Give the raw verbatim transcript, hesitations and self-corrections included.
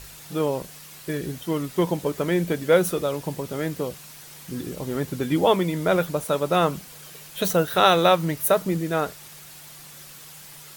il tuo, il tuo comportamento è diverso da un comportamento ovviamente degli uomini, melech basar vadam, shesarcha alav mikzat midina.